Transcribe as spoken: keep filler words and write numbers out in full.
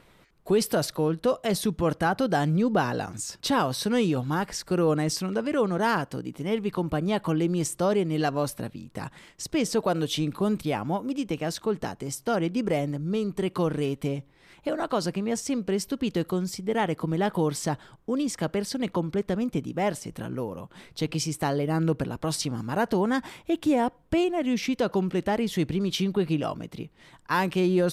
Questo ascolto è supportato da New Balance. Ciao, sono io, Max Corona, e sono davvero onorato di tenervi compagnia con le mie storie nella vostra vita. Spesso quando ci incontriamo mi dite che ascoltate storie di brand mentre correte. È una cosa che mi ha sempre stupito, è considerare come la corsa unisca persone completamente diverse tra loro. C'è chi si sta allenando per la prossima maratona e chi è appena riuscito a completare i suoi primi cinque chilometri. Anche io